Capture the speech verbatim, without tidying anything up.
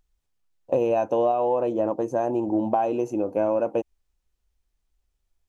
eh, a toda hora y ya no pensaba en ningún baile, sino que ahora